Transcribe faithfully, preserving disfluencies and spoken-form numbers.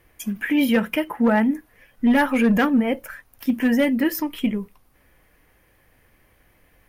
Plusieurs cacouannes, larges d'un mètre, qui pesaient deux cents kilos.